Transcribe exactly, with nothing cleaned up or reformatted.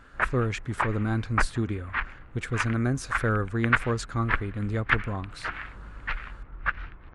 flourished before the Manton Studio, which was an immense affair of reinforced concrete in the Upper Bronx.